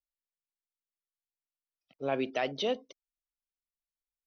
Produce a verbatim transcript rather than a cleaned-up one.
L'habitatge té